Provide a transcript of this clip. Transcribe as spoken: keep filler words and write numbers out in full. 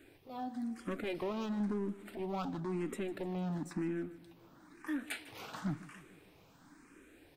Okay, go ahead and do, you want to do your Ten Commandments, ma'am.